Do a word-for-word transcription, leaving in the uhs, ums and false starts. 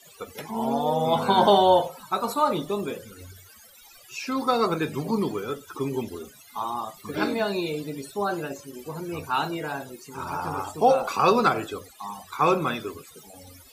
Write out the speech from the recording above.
어, 아까 소환이 있던데. 슈가가 근데 누구누구예요? 금금보요. 아, 그 한 명이 이름이 소환이라는 친구고, 한 명이 가은이라는 친구가 같은 거 슈가. 어, 가은 알죠? 아. 가은 많이 들어봤어요. 어.